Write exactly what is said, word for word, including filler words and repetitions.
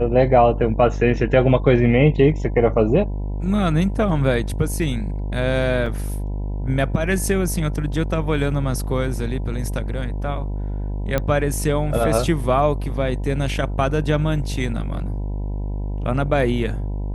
Legal, ter um passeio. Você tem alguma coisa em mente aí que você queira fazer? Mano, então, velho, tipo assim, é, f- me apareceu assim, outro dia eu tava olhando umas coisas ali pelo Instagram e tal, e apareceu um Aham. festival que vai ter na Chapada Diamantina, mano, lá na Bahia.